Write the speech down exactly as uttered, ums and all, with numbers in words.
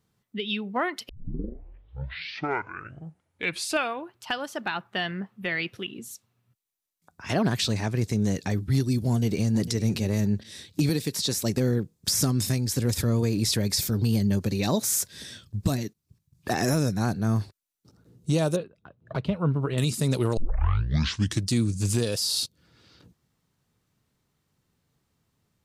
that you weren't shedding? If so, tell us about them, very please. I don't actually have anything that I really wanted in that didn't get in, even if it's just like there are some things that are throwaway Easter eggs for me and nobody else. But other than that, no. Yeah, that, I can't remember anything that we were like, wish we could do this.